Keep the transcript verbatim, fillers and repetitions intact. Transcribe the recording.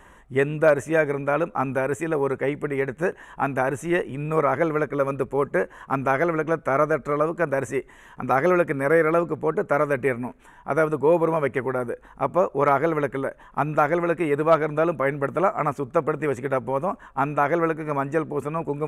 எந்த அரிசியாக இருந்தாலும் அந்த அரிசியில் ஒரு கைப்பிடி எடுத்து அந்த அரிசியை இன்னொரு அகல் விளக்கில் வந்து போட்டு அந்த அகல் விளக்கில் தர தட்டுற அளவுக்கு அந்த அரிசி அந்த அகல் விளக்கு நிறையிற அளவுக்கு போட்டு தர தட்டிடணும். அதாவது கோபுரமாக வைக்கக்கூடாது. அப்போ ஒரு அகல் விளக்கில் அந்த அகல் விளக்கு எதுவாக இருந்தாலும் பயன்படுத்தலாம். ஆனால் சுத்தப்படுத்தி வச்சுக்கிட்டால் போதும். அந்த அகல் விளக்குக்கு மஞ்சள் பூசணும், குங்குமம்